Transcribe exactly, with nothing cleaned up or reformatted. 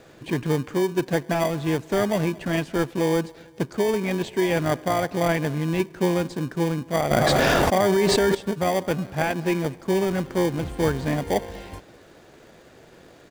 To improve the technology of thermal heat transfer fluids, the cooling industry, and our product line of unique coolants and cooling products. Our research, development, and patenting of coolant improvements, for example,